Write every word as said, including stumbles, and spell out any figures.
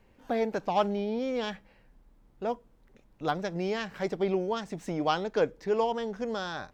เป็นแต่ตอนนี้ไงแล้วหลังจากนี้ใครจะไปรู้ว่าสิบสี่วันแล้วเกิดเชื้อโรคแม่งขึ้นมา